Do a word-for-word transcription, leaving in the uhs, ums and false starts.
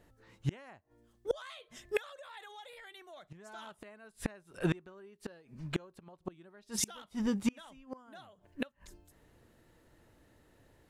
Yeah. What? No, no, I don't want to hear anymore. You know Stop. How Thanos has the ability to go to multiple universes? Stop. He went to the D C no, one. No, no.